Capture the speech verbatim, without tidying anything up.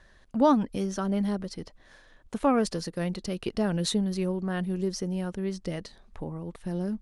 One is uninhabited. The foresters are going to take it down as soon as the old man who lives in the other is dead, poor old fellow.